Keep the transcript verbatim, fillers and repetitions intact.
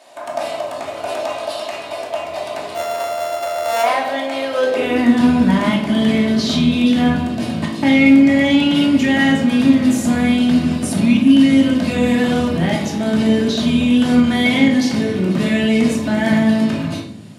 Never knew a girl like little Sheila. Her name drives me insane. Sweet little girl, that's my little Sheila. Man, this little girl is fine.